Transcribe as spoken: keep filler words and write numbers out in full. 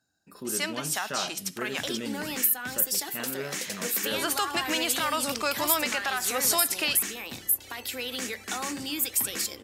сімдесят шість проєктів. Заступник міністра розвитку економіки Тарас Висоцький.